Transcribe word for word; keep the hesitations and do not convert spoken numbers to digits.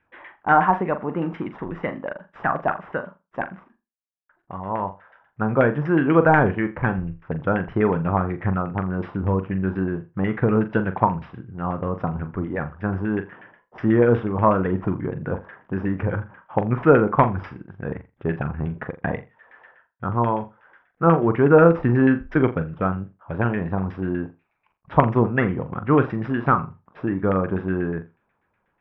呃，他是一个不定期出现的小角色这样子。哦，难怪，就是如果大家有去看粉专的贴文的话，可以看到他们的石头菌就是每一颗都是真的矿石，然后都长得很不一样，像是十月二十五号的雷祖元的，就是一颗红色的矿石，对，觉得长得很可爱。然后，那我觉得其实这个粉专好像有点像是创作内容啊，如果形式上是一个就是